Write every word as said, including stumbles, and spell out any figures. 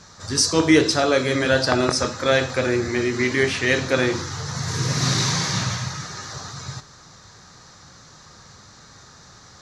जिसको भी अच्छा लगे मेरा चैनल सब्सक्राइब करें, मेरी वीडियो शेयर करें।